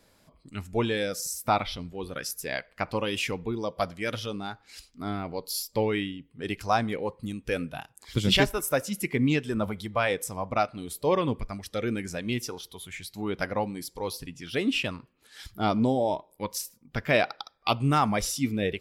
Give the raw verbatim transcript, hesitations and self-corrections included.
в более старшем возрасте, которое еще было подвержено э, вот той рекламе от Nintendo. Слушай, Сейчас ты... эта статистика медленно выгибается в обратную сторону, потому что рынок заметил, что существует огромный спрос среди женщин, э, но вот такая одна массивная реклама